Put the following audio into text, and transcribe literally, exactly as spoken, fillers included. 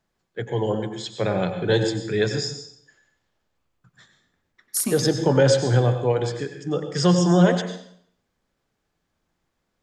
econômicos para grandes empresas. Sim. Eu sempre começo com relatórios que, que, são, que são